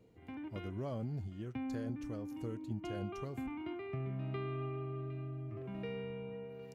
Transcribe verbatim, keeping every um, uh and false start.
or the run here, ten, twelve, thirteen, ten, twelve.